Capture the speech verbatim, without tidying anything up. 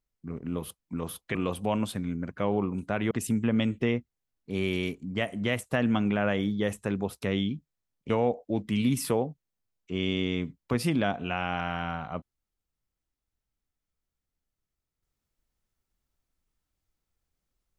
los, los, los bonos en el mercado voluntario, que simplemente eh, ya, ya está el manglar ahí, ya está el bosque ahí. Yo utilizo, eh, pues sí, la, la